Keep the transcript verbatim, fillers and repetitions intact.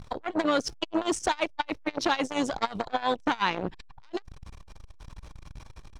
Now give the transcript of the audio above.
one of the most famous sci-fi franchises of all time.